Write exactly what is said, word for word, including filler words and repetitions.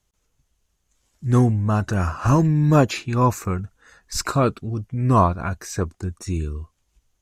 No matter how much he offered, Scott would not accept the deal.